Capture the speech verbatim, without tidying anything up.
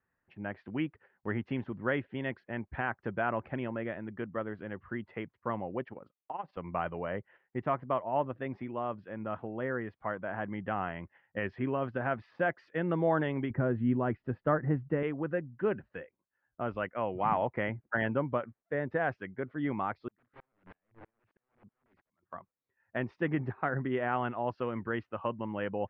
next week, where he teams with Rey Fenix and Pac to battle Kenny Omega and the Good Brothers in a pre-taped promo, which was awesome, by the way. He talked about all the things he loves, and the hilarious part that had me dying is he loves to have sex in the morning because he likes to start his day with a good thing. I was like, oh, wow, okay, random, but fantastic. Good for you, Moxley. And Stig and Darby Allin also embraced the hoodlum label